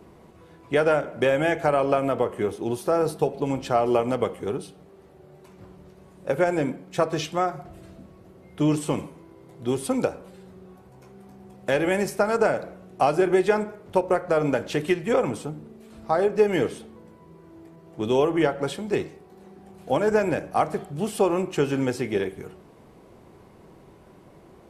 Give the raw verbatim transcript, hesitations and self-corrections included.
Ya da B M kararlarına bakıyoruz, uluslararası toplumun çağrılarına bakıyoruz. Efendim çatışma dursun, dursun da Ermenistan'a da Azerbaycan topraklarından çekil diyor musun? Hayır demiyorsun. Bu doğru bir yaklaşım değil. O nedenle artık bu sorun çözülmesi gerekiyor.